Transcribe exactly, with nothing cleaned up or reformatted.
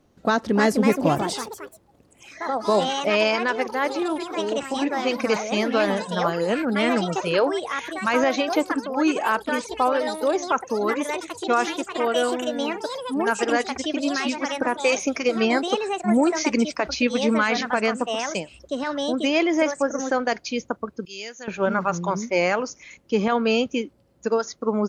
Quatro e mais um recorte. Bom, é, na verdade, o, o público vem crescendo ano a ano, né, no museu, mas a gente atribui a principal dois fatores que eu acho que foram, na verdade, definitivos para ter esse incremento muito significativo de mais de quarenta por cento. Um deles é a exposição da artista portuguesa, Joana Vasconcelos, que realmente trouxe para o